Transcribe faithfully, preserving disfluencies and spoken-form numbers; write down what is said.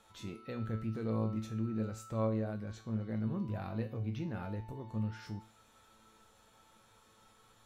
È un capitolo, dice lui, della storia della seconda guerra mondiale, originale e poco conosciuto.